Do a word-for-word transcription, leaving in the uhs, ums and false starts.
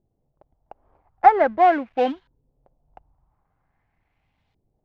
Ele bɔlu ƒom.